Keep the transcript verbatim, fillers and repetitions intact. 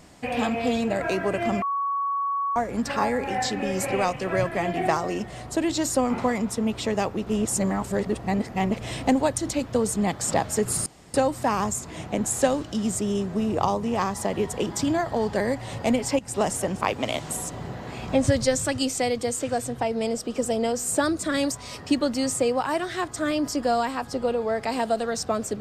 campaign, they're able to come our entire H E Bs throughout the Rio Grande Valley. So it is just so important to make sure that we and and what to take those next steps. It's so fast and so easy. We only ask that it's eighteen or older, and it takes less than five minutes. And so just like you said, it does take less than five minutes because I know sometimes people do say, well, I don't have time to go. I have to go to work. I have other responsibilities.